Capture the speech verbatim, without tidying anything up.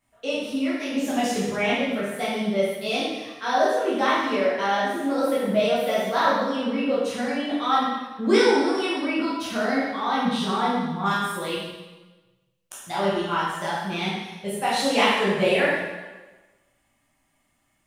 It here, thank you so much to Brandon for sending this in. Uh, let's see what we got here. Uh, this is Melissa Cabello says, wow, William Regal turning on, will William Regal turn on Jon Moxley? That would be hot stuff, man, especially after there.